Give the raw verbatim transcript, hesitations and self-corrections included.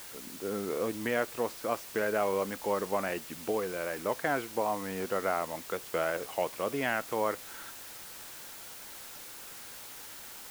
hogy miért rossz, az például, amikor van egy boiler egy lakásban, amire rá van kötve hat radiátor,